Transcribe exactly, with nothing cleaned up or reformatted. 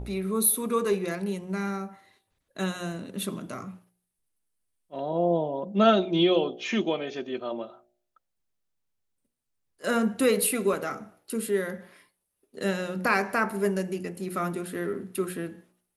比如说苏州的园林呐、呃什么的。哦，那你有去过那些地方吗？嗯、对，去过的，就是呃大大部分的那个地方就是就是